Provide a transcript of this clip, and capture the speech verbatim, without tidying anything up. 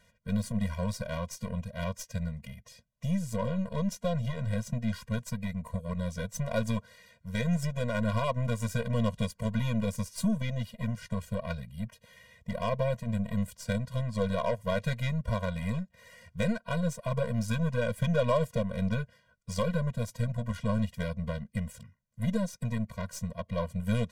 wenn es um die Hausärzte und Ärztinnen geht. Die sollen uns dann hier in Hessen die Spritze gegen Corona setzen. Also wenn sie denn eine haben, das ist ja immer noch das Problem, dass es zu wenig Impfstoff für alle gibt. Die Arbeit in den Impfzentren soll ja auch weitergehen, parallel. Wenn alles aber im Sinne der Erfinder läuft am Ende, soll damit das Tempo beschleunigt werden beim Impfen. Wie das in den Praxen ablaufen wird,